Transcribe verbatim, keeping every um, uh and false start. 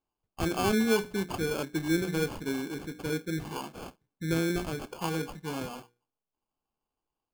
An annual feature of the university is its open house, known as College Grill.